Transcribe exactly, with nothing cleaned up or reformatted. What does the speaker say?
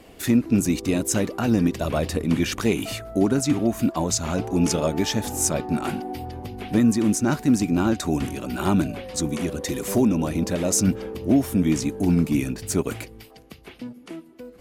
finden sich derzeit alle Mitarbeiter im Gespräch oder sie rufen außerhalb unserer Geschäftszeiten an. Wenn Sie uns nach dem Signalton Ihren Namen sowie Ihre Telefonnummer hinterlassen, rufen wir Sie umgehend zurück.